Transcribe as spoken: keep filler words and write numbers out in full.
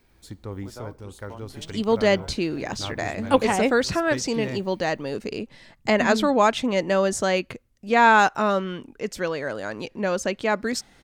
si to vysvetlil, každého si pripravil. Evil Dead two yesterday. Okay. It's the first time I've seen an Evil Dead movie. And mm-hmm. as we're watching it, Noah's like, yeah, um, it's really early on. Noah's like, yeah, Bruce